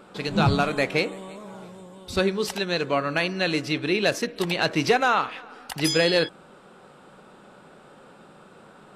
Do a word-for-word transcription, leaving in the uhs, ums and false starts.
সে কিন্তু আল্লাহরে দেখে। সহিহ মুসলিমের বর্ণনা, ইন্নালি জিবরিল সিত্তুমিআতি জানাহ, জিবরাইলের